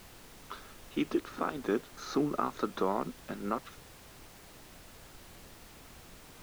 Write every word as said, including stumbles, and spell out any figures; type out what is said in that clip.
He did find it soon after dawn and not